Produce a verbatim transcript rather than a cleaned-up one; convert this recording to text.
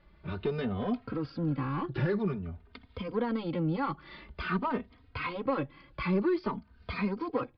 바뀌었네요. 그렇습니다. 대구는요? 대구라는 이름이요. 다벌, 달벌, 달불성, 달구벌,